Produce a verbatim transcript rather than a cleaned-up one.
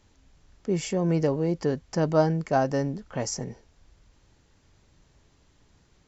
please show me the way to Teban Garden Crescent